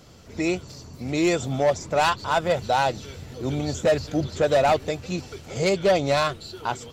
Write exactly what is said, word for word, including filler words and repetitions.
ter mesmo, mostrar a verdade. E o Ministério Público Federal tem que reganhar as